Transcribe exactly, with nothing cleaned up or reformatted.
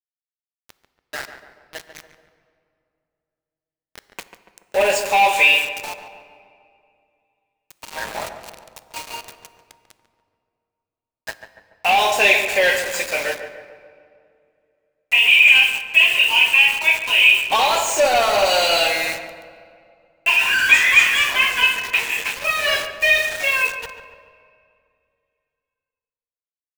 What is coffee? I'll take carrots for six hundred. And you got to spend it like that quickly. Awesome!